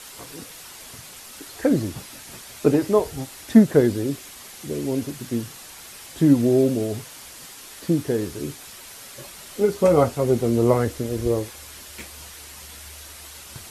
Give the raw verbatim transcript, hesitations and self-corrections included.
It's cosy, but it's not too cosy. You don't want it to be too warm or too cosy. It looks quite nice other than the lighting as well.